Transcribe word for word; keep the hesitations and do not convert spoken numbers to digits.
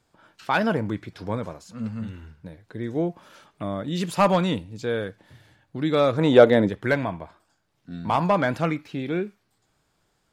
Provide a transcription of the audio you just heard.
파이널 엠브이피 두 번을 받았습니다. 음. 네, 그리고 어, 이십사 번이 이제 우리가 흔히 이야기하는 이제 블랙 맘바, 음. 맘바 멘탈리티를